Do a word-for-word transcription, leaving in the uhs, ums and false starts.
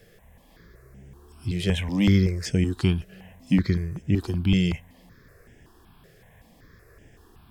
you're just reading so you can you can you can be